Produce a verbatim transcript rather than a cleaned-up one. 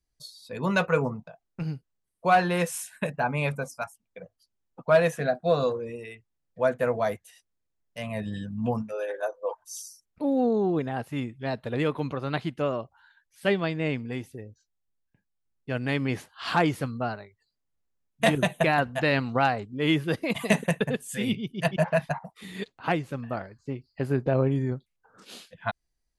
Segunda pregunta. Ujú. ¿Cuál es, también esta es fácil, creo. ¿Cuál es el apodo de Walter White en el mundo de las drogas? Uy, nada, sí, mira, te lo digo con personaje y todo. Say my name, le dices. Your name is Heisenberg. You goddamn right, le dice. Sí. Sí. Heisenberg, sí, eso está buenísimo.